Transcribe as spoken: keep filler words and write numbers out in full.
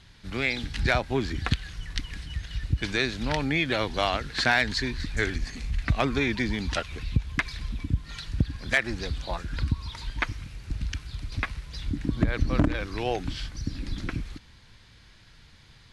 doing the opposite. If there is no need of God, science is everything, although it is imperfect. That is their fault. Therefore they are rogues.